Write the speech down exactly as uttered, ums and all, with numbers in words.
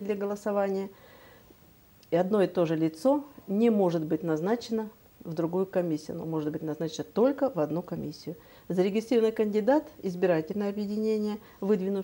для голосования. И одно и то же лицо не может быть назначено в другую комиссию. Оно может быть назначено только в одну комиссию. Зарегистрированный кандидат, избирательное объединение, выдвинувший